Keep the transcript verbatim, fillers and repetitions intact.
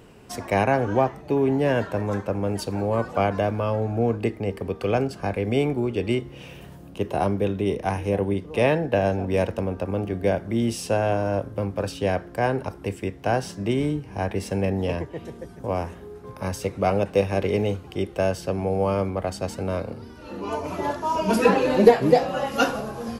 Sekarang waktunya teman-teman semua pada mau mudik nih. Kebetulan hari Minggu, jadi kita ambil di akhir weekend dan biar teman-teman juga bisa mempersiapkan aktivitas di hari Seninnya. Wah, asik banget ya hari ini. Kita semua merasa senang. Enggak, enggak.